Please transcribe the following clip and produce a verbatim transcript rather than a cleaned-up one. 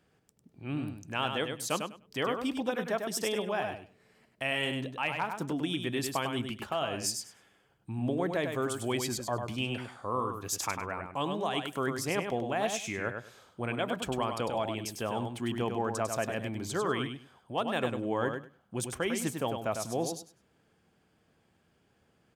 Mm, nah, there, some, some, there are people that are definitely staying away. And I have to believe it is finally because more diverse voices are being heard this time around. Unlike, for example, last year, when another Toronto audience film, Three Billboards Outside Ebbing, Missouri, won that award, was praised at film festivals,